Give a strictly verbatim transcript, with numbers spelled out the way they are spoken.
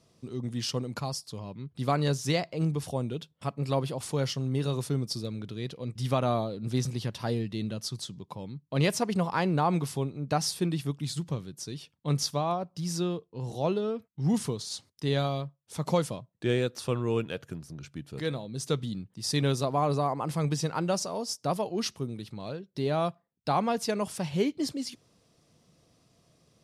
irgendwie schon im Cast zu haben. Die waren ja sehr eng befreundet, hatten, glaube ich, auch vorher schon mehrere Filme zusammen gedreht und die war da ein wesentlicher Teil, den dazu zu bekommen. Und jetzt habe ich noch einen Namen gefunden, das finde ich wirklich super witzig. Und zwar diese Rolle Rufus, der Verkäufer. Der jetzt von Rowan Atkinson gespielt wird. Genau, Mister Bean. Die Szene sah, war, sah am Anfang ein bisschen anders aus. Da war ursprünglich mal der damals ja noch verhältnismäßig